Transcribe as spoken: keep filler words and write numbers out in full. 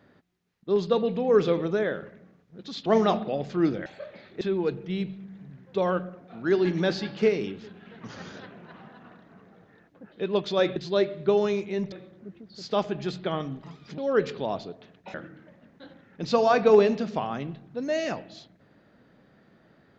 Those double doors over there, it's just thrown up all through there. Into a deep, dark, really messy cave. It looks like it's like going into stuff had just gone storage closet. And so I go in to find the nails.